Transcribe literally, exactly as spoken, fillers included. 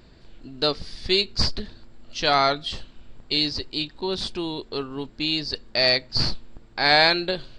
the fixed charge is equals to rupees X and